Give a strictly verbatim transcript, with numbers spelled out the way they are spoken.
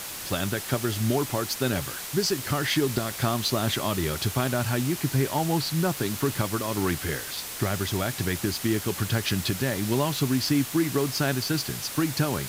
Plan that covers more parts than ever. Visit carshield.com slash audio to find out how you can pay almost nothing for covered auto repairs. Drivers who activate this vehicle protection today will also receive free roadside assistance, free towing,